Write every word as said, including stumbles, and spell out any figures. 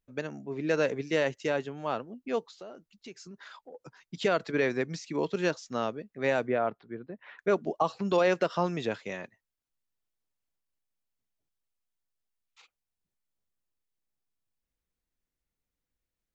benim bu villada villaya ihtiyacım var mı? Yoksa gideceksin o iki artı bir evde mis gibi oturacaksın abi, veya bir artı birde, ve bu aklında o evde kalmayacak yani.